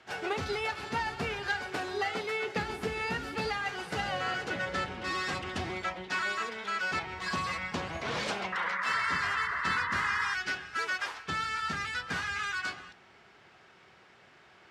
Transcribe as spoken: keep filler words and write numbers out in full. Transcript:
مثلي يا حبابي غنى الليلي تنزيف في العرسان.